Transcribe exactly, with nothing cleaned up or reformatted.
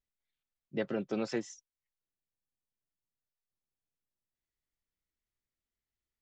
De pronto no sé, si-